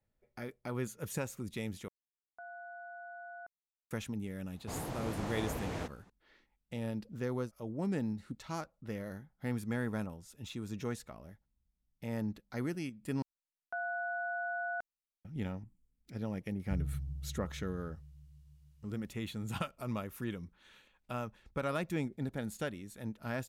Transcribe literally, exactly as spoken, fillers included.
I, I was obsessed with James Joyce freshman year, and I just thought it was the greatest thing ever. And there was a woman who taught there. Her name was Mary Reynolds, and she was a Joyce scholar. And I really didn't, you know, I didn't like any kind of structure or limitations on my freedom. Uh, but I like doing independent studies. And I asked